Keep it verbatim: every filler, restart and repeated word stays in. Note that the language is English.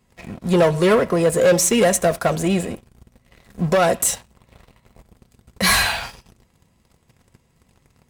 you know, lyrically as an M C, that stuff comes easy. But